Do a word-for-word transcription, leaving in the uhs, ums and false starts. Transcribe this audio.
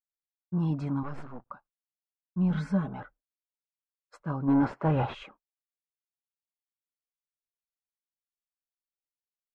Ни единого звука. Мир замер, стал ненастоящим.